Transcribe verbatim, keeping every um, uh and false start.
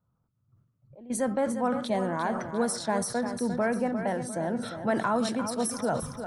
Elisabeth Volkenrath was transferred to Bergen-Belsen when Auschwitz was closed.